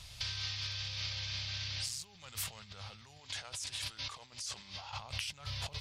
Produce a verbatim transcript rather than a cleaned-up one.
So, meine Freunde, hallo und herzlich willkommen zum Hartschnack-Podcast.